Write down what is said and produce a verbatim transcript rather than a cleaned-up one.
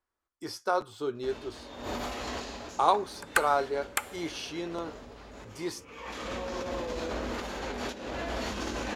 Estados Unidos, Austrália e China